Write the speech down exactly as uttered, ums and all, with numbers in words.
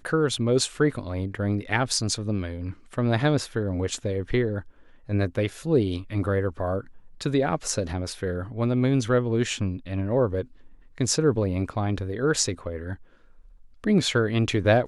occurs most frequently during the absence of the moon from the hemisphere in which they appear, and that they flee, in greater part, to the opposite hemisphere when the moon's revolution in an orbit considerably inclined to the Earth's equator brings her into that